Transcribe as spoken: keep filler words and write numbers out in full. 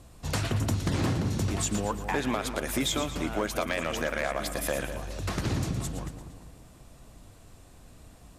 Es más preciso y cuesta menos de reabastecer.